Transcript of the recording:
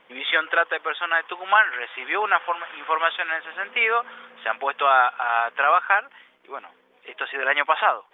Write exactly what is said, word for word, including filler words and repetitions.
División Trata de Personas de Tucumán recibió una forma, información en ese sentido, se han puesto a, a trabajar y bueno, esto ha sido el año pasado.